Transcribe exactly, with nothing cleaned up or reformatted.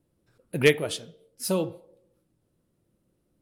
A great question. So